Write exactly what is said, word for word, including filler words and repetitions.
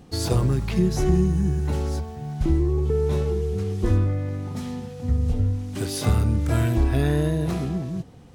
Summer kisses, the sunburned hand.